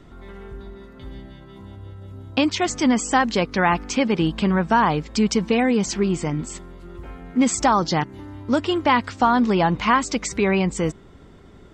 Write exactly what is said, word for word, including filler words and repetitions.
Interest in a subject or activity can revive due to various reasons. Nostalgia. Looking back fondly on past experiences,